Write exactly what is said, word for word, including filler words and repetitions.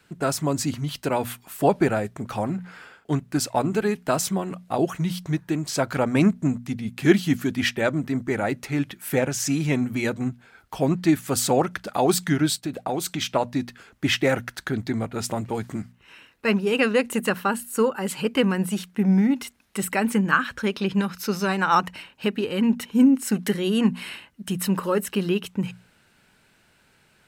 dass man sich nicht darauf vorbereiten kann. Und das andere, dass man auch nicht mit den Sakramenten, die die Kirche für die Sterbenden bereithält, versehen werden konnte, versorgt, ausgerüstet, ausgestattet, bestärkt, könnte man das dann deuten. Beim Jäger wirkt es jetzt ja fast so, als hätte man sich bemüht, das Ganze nachträglich noch zu so einer Art Happy End hinzudrehen, die zum Kreuz gelegten